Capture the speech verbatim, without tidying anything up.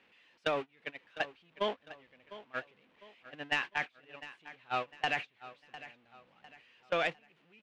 So you're going to cut people, and then you're going to cut marketing, and then that actually they don't see how that actually hurts them. So I think if we